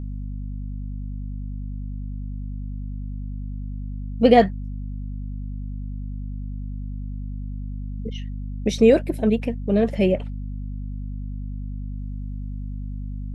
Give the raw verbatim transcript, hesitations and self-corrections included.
بجد؟ مش مش نيويورك في امريكا ولا انا بتهيألي؟